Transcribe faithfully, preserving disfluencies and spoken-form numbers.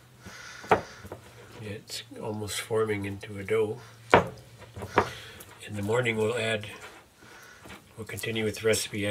It's almost forming into a dough. In the morning we'll add, we'll continue with the recipe.